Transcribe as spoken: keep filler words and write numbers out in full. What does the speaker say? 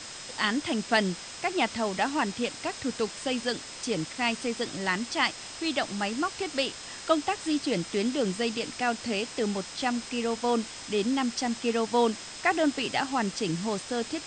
Dự án thành phần, các nhà thầu đã hoàn thiện các thủ tục xây dựng, triển khai xây dựng lán trại, huy động máy móc thiết bị, công tác di chuyển tuyến đường dây điện cao thế từ một trăm ki lô vôn đến năm trăm ki lô vôn. Các đơn vị đã hoàn chỉnh hồ sơ thiết